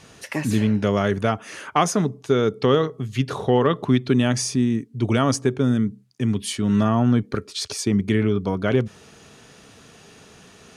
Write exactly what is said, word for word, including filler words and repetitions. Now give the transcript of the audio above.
Living the life, да. Аз съм от този вид хора, които някакси до голяма степен емоционално и практически са емигрирали от България.